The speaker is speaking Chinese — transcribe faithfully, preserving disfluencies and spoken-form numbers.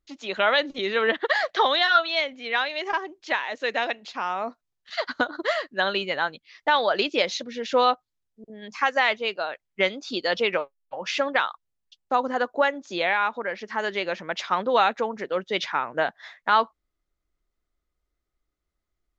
是几何问题是不是？同样面积，然后因为它很窄，所以它很长，能理解到你。但我理解是不是说，嗯，它在这个人体的这种生长，包括它的关节啊，或者是它的这个什么长度啊，中指都是最长的，然后